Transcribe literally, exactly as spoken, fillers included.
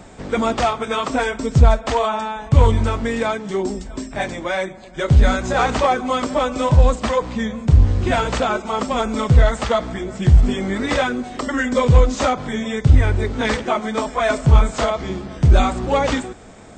Them a talk, me no have time to chat, boy. Going on me and you. Anyway, you can't charge bad man for no house broken. Can't charge man for no car scrapping. Fifteen million, me bring go gun shopping. You can't take nine, cause me no fire small strapping. Last boy this